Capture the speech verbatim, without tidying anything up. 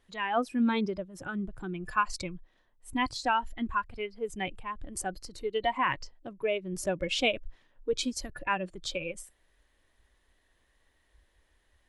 Giles, reminded of his unbecoming costume, snatched off and pocketed his nightcap and substituted a hat, of grave and sober shape, which he took out of the chaise.